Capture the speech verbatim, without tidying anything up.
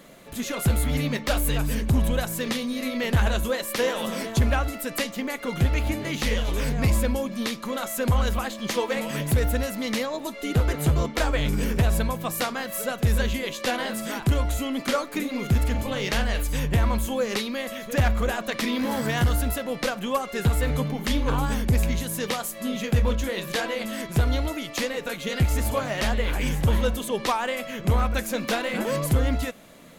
Přišel jsem svými tasy, kultura se mění, rýmy nahrazuje styl. Čím dál více cítím, jako kdybych jindy žil. Nejsem módní ikona, jsem ale zvláštní člověk. Svět se nezměnil od té doby, co byl pravěk. Já jsem alfa samec a ty zažiješ tanec. Krok sun, krok, rýmu, vždycky plej ranec. Já mám svoje rýmy, ty akorát tak rýmu. Já nosím sebou pravdu a ty zase jen kopu výmluv. Myslíš, že jsi vlastní, že vybočuješ z řady. Za mě mluví činy, takže nech si svoje rady. Tohle tu jsou páry, no a tak jsem tady. Stojím ti